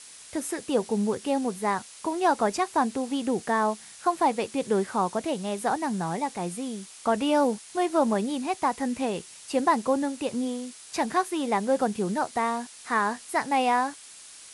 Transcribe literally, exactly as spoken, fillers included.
Thực sự tiểu cùng muội kêu một dạng, cũng nhờ có Trác Phàm tu vi đủ cao, không phải vậy tuyệt đối khó có thể nghe rõ nàng nói là cái gì. Có điều, ngươi vừa mới nhìn hết ta thân thể, chiếm bản cô nương tiện nghi, chẳng khác gì là ngươi còn thiếu nợ ta. Hả, dạng này à?